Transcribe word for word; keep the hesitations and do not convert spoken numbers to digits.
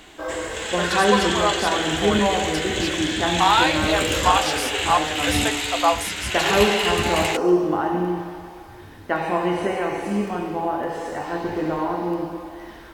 I am cautiously optimistic about success. Der Pharisäer Simon war es, er hatte geladen